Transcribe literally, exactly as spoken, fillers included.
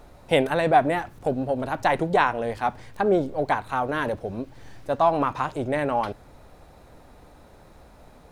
เห็นอะไรแบบเนี้ยผมผมประทับใจทุกอย่างเลยครับถ้ามีโอกาสคราวหน้าเดี๋ยวผมจะต้องมาพักอีกแน่นอน